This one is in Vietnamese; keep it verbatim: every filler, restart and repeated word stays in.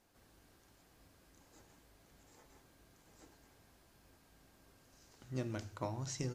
Nhân mặt có siêu